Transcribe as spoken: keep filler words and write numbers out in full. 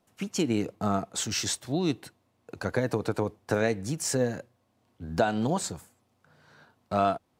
В Питере а, существует какая-то вот эта вот традиция доносов а,